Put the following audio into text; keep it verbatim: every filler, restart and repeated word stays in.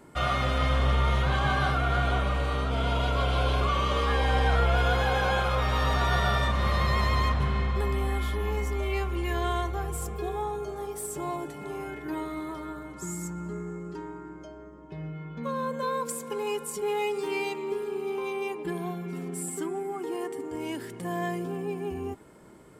Тени мигов суетных таит.